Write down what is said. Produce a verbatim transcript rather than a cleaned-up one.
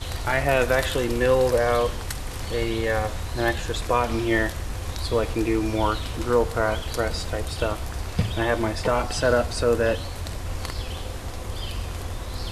I have actually milled out a uh, an extra spot in here so I can do more drill press type stuff. And I have my stop set up so that